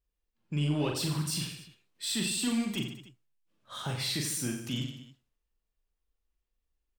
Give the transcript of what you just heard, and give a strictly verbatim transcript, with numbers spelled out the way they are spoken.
你我究竟是兄弟还是死敌？